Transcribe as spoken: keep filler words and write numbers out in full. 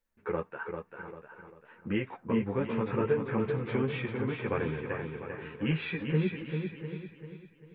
그렇다. 그렇다. 그렇다. 미 국방부가 전산화된 병창 지원 시스템을 개발했는데 이 시스템이